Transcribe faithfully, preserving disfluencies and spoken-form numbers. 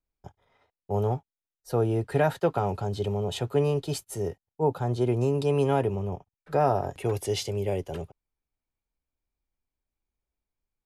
もの、そういうクラフト感を感じるもの、職人気質を感じる人間味のあるものが共通して見られたのか。